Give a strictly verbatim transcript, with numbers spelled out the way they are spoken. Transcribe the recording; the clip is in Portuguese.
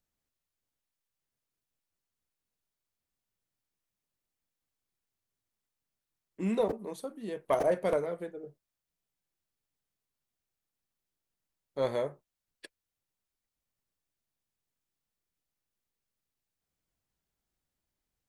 Não, não sabia. Pará e Paraná vem também. Aham.